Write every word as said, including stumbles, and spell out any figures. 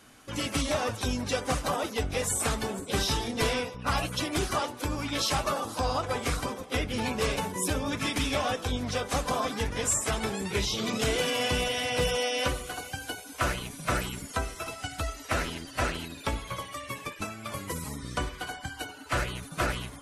دیدیات اینجا تا پای قصمون بشینه، هر کی میخواد توی شبا خوابای خوب ببینه، زودی بیاد اینجا تا پای قصمون بشینه.